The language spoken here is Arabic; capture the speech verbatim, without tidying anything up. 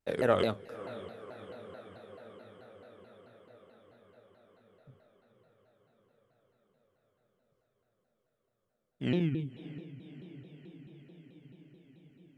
ايه رأيك؟ مم.